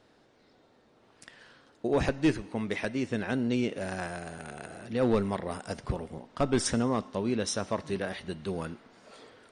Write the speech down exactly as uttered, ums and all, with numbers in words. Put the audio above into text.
وأحدثكم بحديث عني لأول مرة أذكره. قبل سنوات طويلة سافرت إلى إحدى الدول